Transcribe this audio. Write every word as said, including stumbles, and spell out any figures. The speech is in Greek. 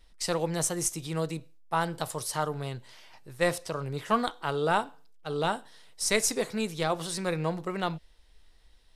ξέρω εγώ μια στατιστική είναι ότι πάντα φορτσάρουμε δεύτερον ημίχρονο, αλλά, αλλά σε έτσι παιχνίδια όπως το σημερινό που πρέπει να